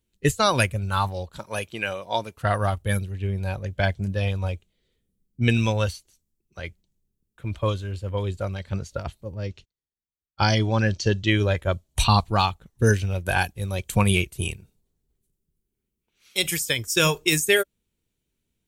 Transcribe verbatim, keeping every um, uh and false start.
it's not like a novel, like, you know, all the krautrock bands were doing that like back in the day, and like minimalist like composers have always done that kind of stuff. But like, I wanted to do like a pop rock version of that in like twenty eighteen. Interesting. So is there